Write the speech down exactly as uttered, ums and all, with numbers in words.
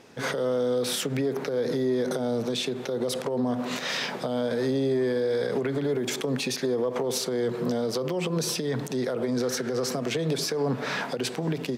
субъекта и, значит, «Газпрома» и урегулировать в том числе вопросы задолженности и организации газоснабжения в целом республики.